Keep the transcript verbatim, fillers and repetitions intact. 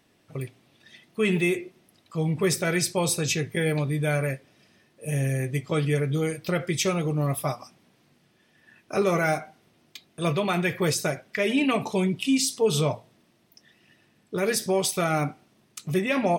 Quindi con questa risposta cercheremo di dare eh, di cogliere due, tre piccioni con una fava. Allora la domanda è questa: Caino con chi sposò? La risposta, vediamo